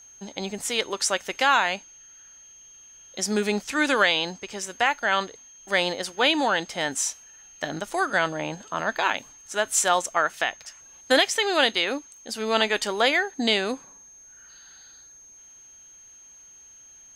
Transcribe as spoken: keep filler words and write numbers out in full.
and you can see it looks like the guy is moving through the rain because the background rain is way more intense than the foreground rain on our guy. So that sells our effect. The next thing we want to do is we want to go to Layer, New,